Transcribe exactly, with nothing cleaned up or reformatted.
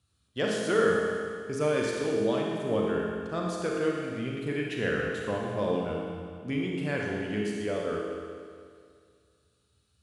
Yes, sir. His eyes still wide with wonder, Tom stepped over to the indicated chair and Strong followed him, leaning casually against the other.